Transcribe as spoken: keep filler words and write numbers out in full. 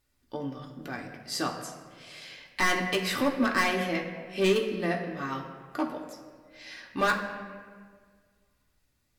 onderbuik zat. En ik schrok mijn eigen helemaal kapot. Maar